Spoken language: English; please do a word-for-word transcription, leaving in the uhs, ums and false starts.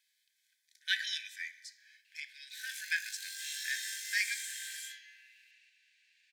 Like a lot of things, people have remembered stuff, and they go.